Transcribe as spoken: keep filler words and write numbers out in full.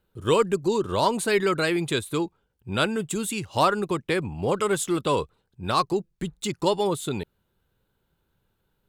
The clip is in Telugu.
రోడ్డుకు రాంగ్ సైడ్లో డ్రైవింగ్ చేస్తూ నన్ను చూసి హారన్ కొట్టే మోటరిస్టులతో నాకు పిచ్చి కోపం వస్తుంది.